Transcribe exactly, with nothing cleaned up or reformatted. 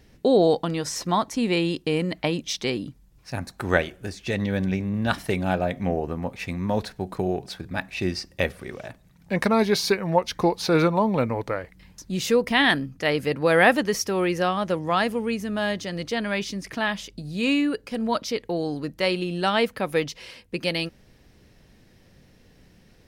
or on your smart T V in H D. Sounds great. There's genuinely nothing I like more than watching multiple courts with matches everywhere. And can I just sit and watch Courtsers and Longland all day? You sure can, David. Wherever the stories are, the rivalries emerge and the generations clash, you can watch it all with daily live coverage beginning